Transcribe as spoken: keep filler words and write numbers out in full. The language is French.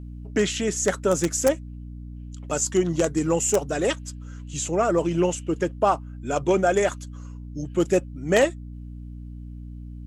pêcher certains excès, parce qu'il y a des lanceurs d'alerte qui sont là. Alors, ils lancent peut-être pas la bonne alerte, ou peut-être, mais